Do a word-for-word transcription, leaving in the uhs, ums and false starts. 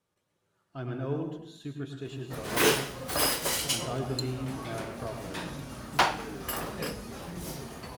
I'm an old, superstitious dog, and I believe in our proverbs.